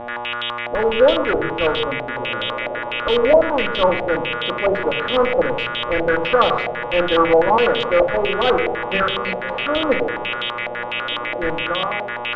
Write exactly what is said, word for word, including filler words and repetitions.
No wonder he tells them to believe. No wonder he tells them to place their confidence and their trust and their reliance, their whole life, their eternity in God